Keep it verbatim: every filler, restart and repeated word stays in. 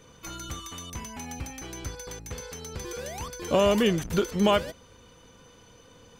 Uh, I mean, th my...